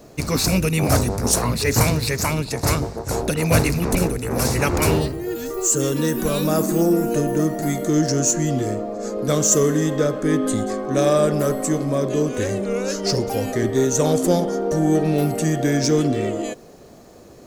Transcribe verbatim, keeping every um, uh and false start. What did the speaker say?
Les cochons, donnez-moi des poussins, j'ai faim, j'ai faim, j'ai faim. Donnez-moi des moutons, donnez-moi des lapins. Ce n'est pas ma faute depuis que je suis né. D'un solide appétit, la nature m'a doté. Je croquais des enfants pour mon petit déjeuner.